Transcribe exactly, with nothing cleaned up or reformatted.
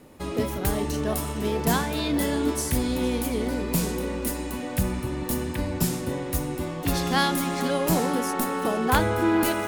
befreit doch mit deinem Ziel. Ich kam nicht los von alten